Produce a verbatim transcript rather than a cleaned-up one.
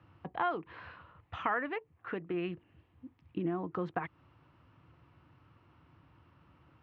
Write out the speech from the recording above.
about. Part of it could be, you know, it goes back